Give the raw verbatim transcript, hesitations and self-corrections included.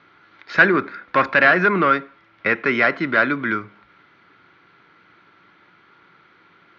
Салют, повторяй за мной. Это я тебя люблю.